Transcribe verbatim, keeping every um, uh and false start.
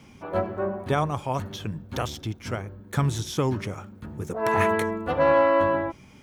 Down a hot and dusty track comes a soldier with a pack.